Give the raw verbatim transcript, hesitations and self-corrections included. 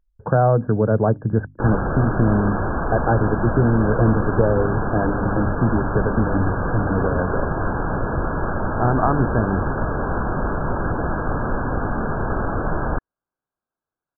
crowds are what I'd like to just kind of see him at either the beginning or end of the day and, and see the exhibit and then, and then away I go. I'm, I'm the same.